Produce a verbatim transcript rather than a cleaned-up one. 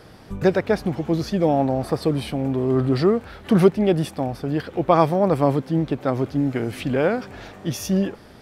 Datacast nous propose aussi dans, dans sa solution de, de jeu tout le voting à distance. C'est-à-dire, auparavant, on avait un voting qui était un voting filaire. Ici,